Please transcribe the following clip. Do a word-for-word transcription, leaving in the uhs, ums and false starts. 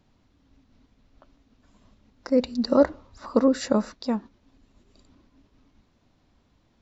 коридор в хрущевке